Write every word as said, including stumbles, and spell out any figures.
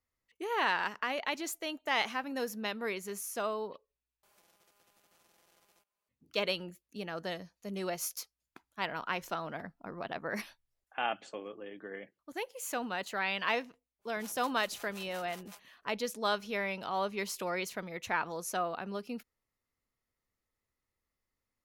Yeah, I I just think that having those memories is so getting, you know, the the newest, I don't know, iPhone or or whatever. Absolutely agree. Well, thank you so much, Ryan. I've learned so much from you, and I just love hearing all of your stories from your travels. So I'm looking